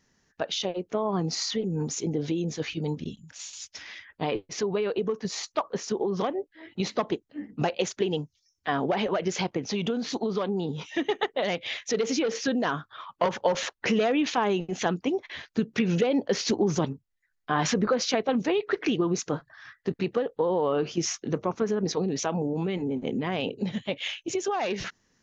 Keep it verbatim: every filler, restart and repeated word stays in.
but shaitan swims in the veins of human beings, right? So where you're able to stop a su'uzon, you stop it by explaining uh, what, what just happened. So you don't su'uzon me. Right? So there's actually a sunnah of, of clarifying something to prevent a su'uzon. Uh, so because shaitan very quickly will whisper to people, oh, he's the Prophet is walking with some woman in the night. He's his wife.